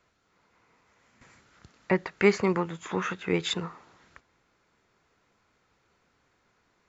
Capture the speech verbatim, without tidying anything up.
эту песню будут слушать вечно